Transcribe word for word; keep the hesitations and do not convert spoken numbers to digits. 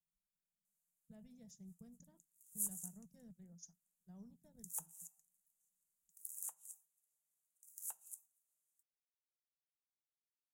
La villa se encuentra en la parroquia de Riosa, la única del concejo.